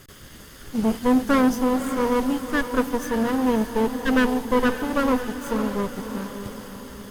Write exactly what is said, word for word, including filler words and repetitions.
Desde entonces se dedica profesionalmente a la literatura de ficción gótica.